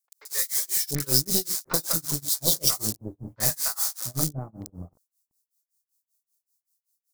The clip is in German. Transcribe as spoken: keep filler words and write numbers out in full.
In der südlichen Außergrenze kann Namen gemacht.